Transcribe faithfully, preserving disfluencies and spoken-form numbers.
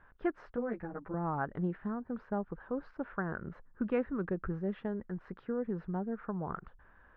Kit's story got abroad, and he found himself with hosts of friends, who gave him a good position and secured his mother from want.